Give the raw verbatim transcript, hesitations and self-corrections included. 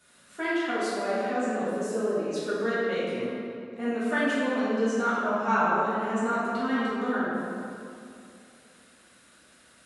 French housewife has no facilities for bread making, and the French woman does not know how and has not the time to learn.